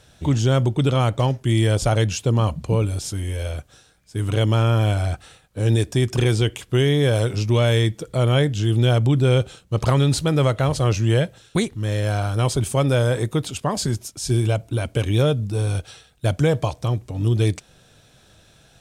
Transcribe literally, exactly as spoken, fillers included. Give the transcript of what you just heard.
Beaucoup de gens, beaucoup de rencontres, puis euh, ça n'arrête justement pas. Là. C'est, euh, c'est vraiment euh, un été très occupé. Euh, je dois être honnête, j'ai venu à bout de me prendre une semaine de vacances en juillet. Oui. Mais euh, non, c'est le fun. De, écoute, je pense que c'est, c'est la, la période euh, la plus importante pour nous d'être